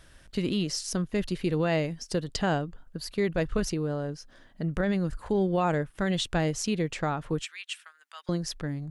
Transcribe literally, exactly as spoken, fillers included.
To the east, some fifty feet away, stood a tub, obscured by pussy willows, and brimming with cool water furnished by a cedar trough which reached from the bubbling spring.